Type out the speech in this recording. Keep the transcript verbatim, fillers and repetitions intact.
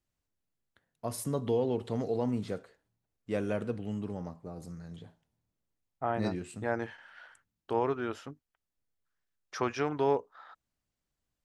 Aslında doğal ortamı olamayacak yerlerde bulundurmamak lazım bence. Ne Aynen. diyorsun? Yani doğru diyorsun. Çocuğum da o